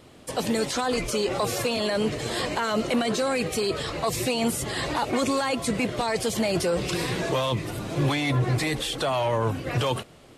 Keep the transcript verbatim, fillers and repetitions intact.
of neutrality of Finland, um, a majority of Finns uh, would like to be part of NATO? Well, we ditched our doctrine